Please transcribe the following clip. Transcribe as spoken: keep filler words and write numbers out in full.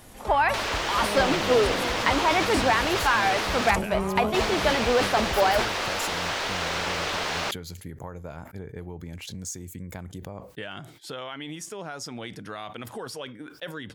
Of course, awesome food. I'm headed to Grammy Farr's for breakfast. I think he's gonna do us some boiled. Joseph to be a part of that. It, it will be interesting to see if he can kind of keep up. Yeah. So, I mean, he still has some weight to drop. And of course, like every